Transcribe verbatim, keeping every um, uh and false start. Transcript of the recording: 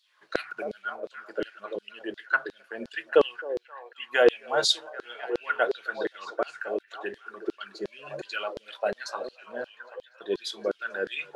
dekat dengan kalau kita lihat anatominya dia dekat dengan ventricle tiga yang masuk ke aqueduct ke ventricle empat. Kalau terjadi penutupan di sini, gejala penyertanya salah satunya terjadi sumbatan dari